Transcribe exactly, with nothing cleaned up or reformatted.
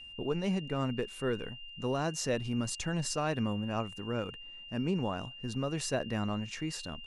But when they had gone a bit further, the lad said he must turn aside a moment out of the road, and meanwhile his mother sat down on a tree stump.